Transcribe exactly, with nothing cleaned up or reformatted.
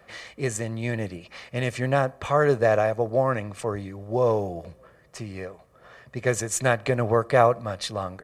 is in unity. And if you're not part of that, I have a warning for you. Woe to you, because it's not going to work out much longer.